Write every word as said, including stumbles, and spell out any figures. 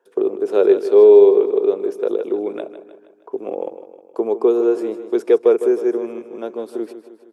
por dónde sale el sol, o dónde está la luna, como, como cosas así, pues que aparte de ser un, una construcción